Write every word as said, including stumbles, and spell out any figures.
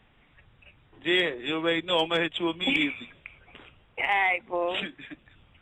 Yeah, you already know. I'm gonna hit you immediately. All right, boy.